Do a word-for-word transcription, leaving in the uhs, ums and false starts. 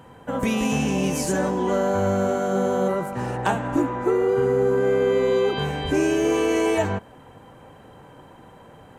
Peace and love. Ah, hoo, hoo.